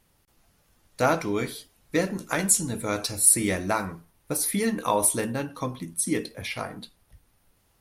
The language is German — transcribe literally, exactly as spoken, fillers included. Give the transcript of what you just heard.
Dadurch werden einzelne Wörter sehr lang, was vielen Ausländern kompliziert erscheint.